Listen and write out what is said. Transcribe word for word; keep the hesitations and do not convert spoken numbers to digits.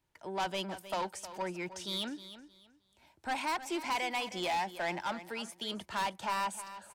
loving folks for your team. Perhaps you've had an idea for an Umphrey's-themed podcast